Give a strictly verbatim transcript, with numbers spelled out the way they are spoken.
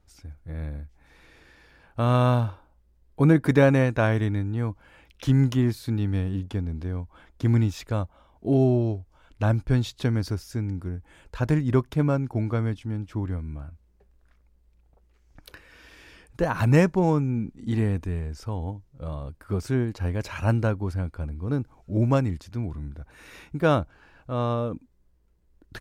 예. 아, 오늘 그대 안의 다이리는요, 김길수님의 일기였는데요. 김은희 씨가, 오, 남편 시점에서 쓴 글. 다들 이렇게만 공감해주면 좋으련만. 근데 안 해본 일에 대해서 어, 그것을 자기가 잘한다고 생각하는 거는 오만일지도 모릅니다. 그러니까 어,